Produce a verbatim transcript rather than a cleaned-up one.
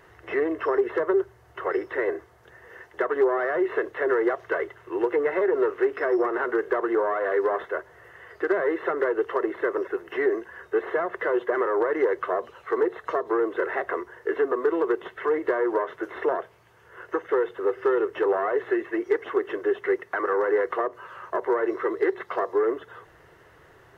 June twenty-seventh, twenty ten. W I A Centenary Update, looking ahead in the V K one hundred W I A roster. Today, Sunday the twenty-seventh of June, the South Coast Amateur Radio Club, from its club rooms at Hackham, is in the middle of its three-day rostered slot. The first to the third of July sees the Ipswich and District Amateur Radio Club operating from its club rooms